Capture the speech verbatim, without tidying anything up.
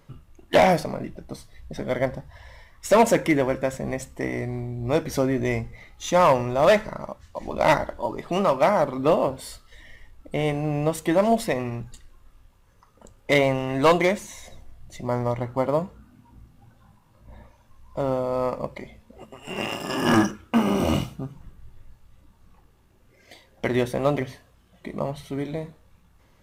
Ya, esa maldita tos, esa garganta. Estamos aquí de vueltas en este nuevo episodio de Shaun, la oveja, hogar, ovejuna hogar dos. En, nos quedamos en en Londres, si mal no recuerdo. Uh, ok. Perdidos en Londres. Ok, vamos a subirle.